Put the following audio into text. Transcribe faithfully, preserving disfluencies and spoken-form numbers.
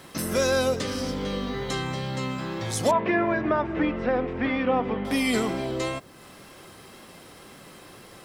This is walking with my feet ten feet off a beam.